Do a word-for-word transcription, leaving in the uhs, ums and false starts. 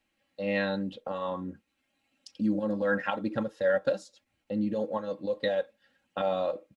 and um, you want to learn how to become a therapist, and you don't want to look at uh,